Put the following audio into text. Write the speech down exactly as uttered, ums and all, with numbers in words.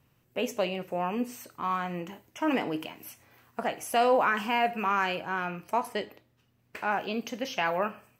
baseball uniforms on tournament weekends. Okay, so I have my um, faucet uh, into the shower.